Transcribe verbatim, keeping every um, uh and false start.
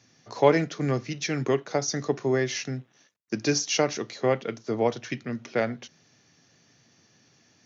According to Norwegian Broadcasting Corporation, the discharge occurred at the water treatment plant.